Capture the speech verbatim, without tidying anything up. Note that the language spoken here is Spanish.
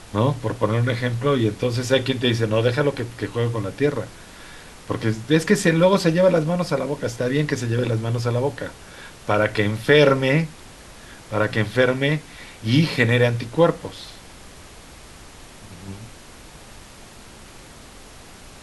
¿no? Por poner un ejemplo, y entonces hay quien te dice, no, déjalo que, que juegue con la tierra. Porque es que se, luego se lleva las manos a la boca, está bien que se lleve las manos a la boca, para que enferme, para que enferme y genere anticuerpos.